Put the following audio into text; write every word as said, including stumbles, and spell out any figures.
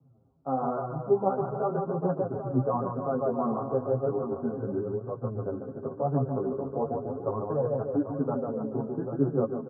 Kuka täytyy käsitys, mikä on kaiken maailman keskustelussa syntynyt vasemmistoliiton positiivista on se, että pystyvät